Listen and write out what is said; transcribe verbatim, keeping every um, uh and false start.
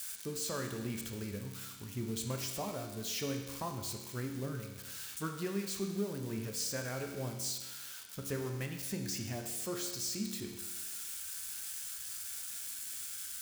Though sorry to leave Toledo, where he was much thought of as showing promise of great learning, Virgilius would willingly have set out at once, but there were many things he had first to see to.